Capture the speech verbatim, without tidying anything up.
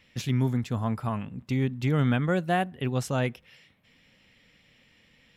Actually moving to Hong Kong. Do you do you remember that? It was like